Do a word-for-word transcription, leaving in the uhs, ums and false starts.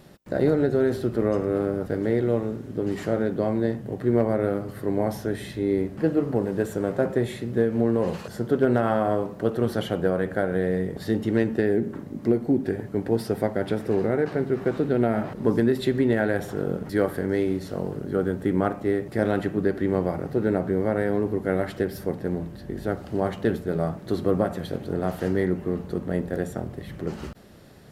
Da, eu le doresc tuturor femeilor, domnișoare, doamne, o primăvară frumoasă și gânduri bune, de sănătate și de mult noroc. Sunt totdeauna pătruns așa de oarecare sentimente plăcute când pot să fac această urare, pentru că totdeauna mă gândesc ce bine e aleasă ziua femeii sau ziua de întâi martie, chiar la început de primăvară. Totdeauna primăvara e un lucru care îl aștepți foarte mult. Exact cum aștepți de la toți bărbații, așteaptă de la femei lucruri tot mai interesante și plăcute.